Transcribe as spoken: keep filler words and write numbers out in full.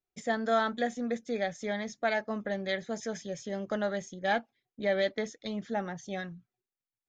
realizando amplias investigaciones para comprender su asociación con obesidad, diabetes e inflamación.